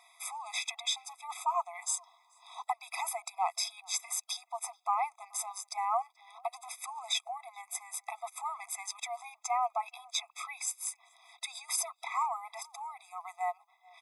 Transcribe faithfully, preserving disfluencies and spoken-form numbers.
foolish traditions of your fathers. And because I do not teach this people to bind themselves down under the foolish ordinances and performances which are laid down by ancient priests, to usurp power and authority over them,